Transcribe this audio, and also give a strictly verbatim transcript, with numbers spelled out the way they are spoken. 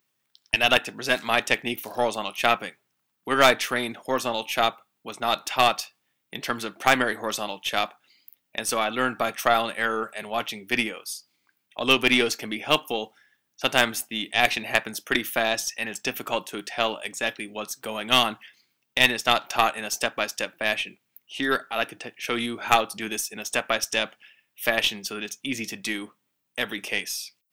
and I'd like to present my technique for horizontal chopping. Where I trained, horizontal chop was not taught in terms of primary horizontal chop, and so I learned by trial and error and watching videos. Although videos can be helpful, sometimes the action happens pretty fast and it's difficult to tell exactly what's going on, and it's not taught in a step-by-step fashion. Here, I'd like to t show you how to do this in a step-by-step fashion so that it's easy to do every case.